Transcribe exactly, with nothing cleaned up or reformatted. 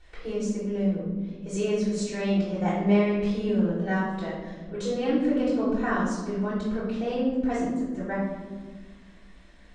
pierced the gloom. His ears were strained to hear that merry peal of laughter which in the unforgettable past had been wont to proclaim the presence of the